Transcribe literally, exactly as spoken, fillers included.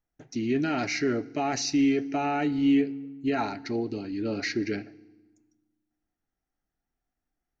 迪纳是巴西巴伊亚州的一个市镇。